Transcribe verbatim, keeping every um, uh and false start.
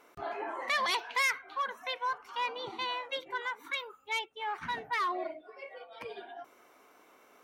Dyweda wrthi fod gen i hen ddigon o ffrindiau, diolch yn fawr.